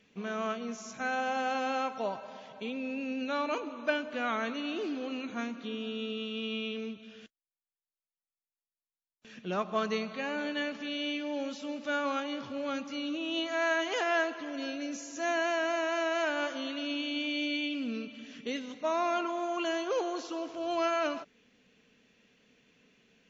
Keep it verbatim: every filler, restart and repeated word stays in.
وإسحاق إن ربك عليم حكيم لقد كان في يوسف وإخوته آيات للسائلين إذ قالوا ليوسف